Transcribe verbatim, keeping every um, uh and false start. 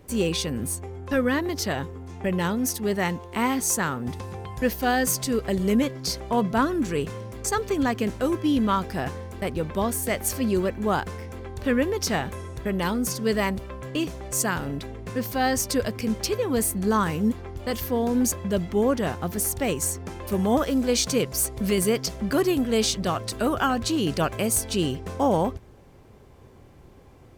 pronunciations. Parameter, pronounced with an air sound, refers to a limit or boundary, something like an O B marker that your boss sets for you at work. Perimeter, pronounced with an I sound, refers to a continuous line that forms the border of a space. For more English tips, visit good english dot org dot s g or